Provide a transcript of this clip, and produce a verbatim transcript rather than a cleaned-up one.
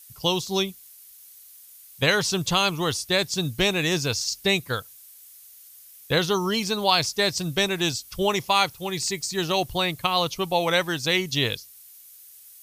closely, there are some times where Stetson Bennett is a stinker. There's a reason why Stetson Bennett is twenty-five, twenty-six years old playing college football, whatever his age is.